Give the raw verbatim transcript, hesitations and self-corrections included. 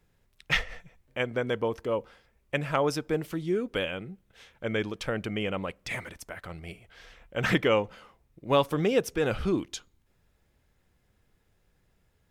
And then they both go, and how has it been for you, Ben? And they turn to me, and I'm like, damn it, it's back on me. And I go, well, for me, it's been a hoot.